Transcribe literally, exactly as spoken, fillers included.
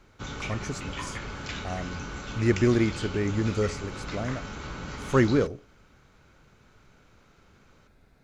consciousness, um, the ability to be a universal explainer, free will,